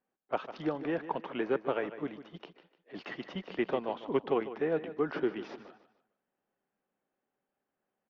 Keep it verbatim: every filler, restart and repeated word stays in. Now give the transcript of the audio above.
Partie en guerre contre les appareils politiques, elle critique les tendances autoritaires du bolchevisme.